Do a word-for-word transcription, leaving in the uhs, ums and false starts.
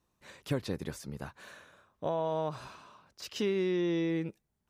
결제해드렸습니다. 어, 치킨